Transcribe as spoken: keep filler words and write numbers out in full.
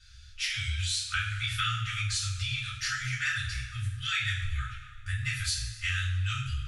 Jews are to be found doing some deed of true humanity, of wide import, beneficent and noble.